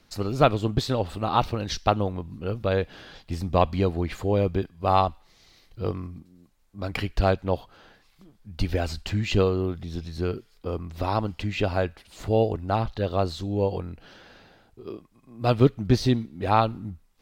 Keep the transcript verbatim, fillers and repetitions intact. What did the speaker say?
Das ist einfach so ein bisschen auch so eine Art von Entspannung, ne? Bei diesem Barbier, wo ich vorher war. Ähm, man kriegt halt noch diverse Tücher, also diese, diese ähm, warmen Tücher halt vor und nach der Rasur und äh, man wird ein bisschen, ja,